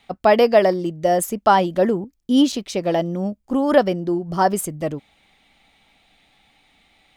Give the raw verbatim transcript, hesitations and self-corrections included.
ಪಡೆಗಳಲ್ಲಿದ್ದ ಸಿಪಾಯಿಗಳು ಈ ಶಿಕ್ಷೆಗಳನ್ನು ಕ್ರೂರವೆಂದು ಭಾವಿಸಿದ್ದರು.